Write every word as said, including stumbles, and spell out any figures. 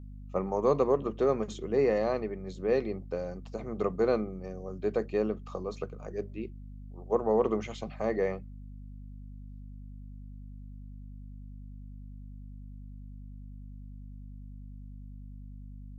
فالموضوع ده برضه بتبقى مسؤولية يعني بالنسبة لي، أنت أنت تحمد ربنا إن والدتك هي اللي بتخلّص لك الحاجات دي، والغُربة برضه مش أحسن حاجة يعني.